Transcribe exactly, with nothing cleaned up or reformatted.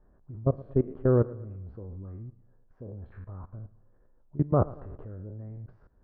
We must take care of the names, O lady, said Mister Moppet. We must take care of the names.